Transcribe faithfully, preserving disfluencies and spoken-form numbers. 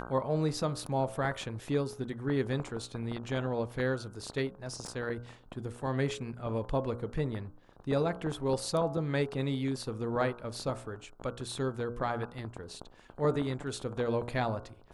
or only some small fraction feels the degree of interest in the general affairs of the state necessary to the formation of a public opinion, the electors will seldom make any use of the right of suffrage but to serve their private interest, or the interest of their locality,